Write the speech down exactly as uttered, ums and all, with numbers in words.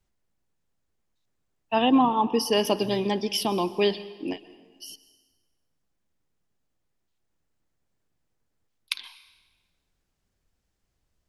Carrément, en plus, euh, ça devient une addiction, donc oui.